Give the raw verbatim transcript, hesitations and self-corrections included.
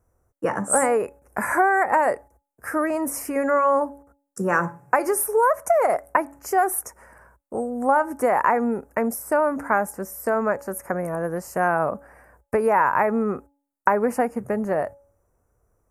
Yes. Like, her at Corinne's funeral. Yeah. I just loved it. I just loved it. I'm I'm so impressed with so much that's coming out of the show. But yeah, I'm I wish I could binge it.